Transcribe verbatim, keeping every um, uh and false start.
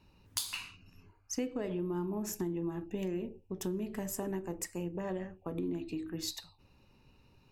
Siku ya Jumamosi na Jumapili hutumika sana katika ibada kwa dini ya Kikristo.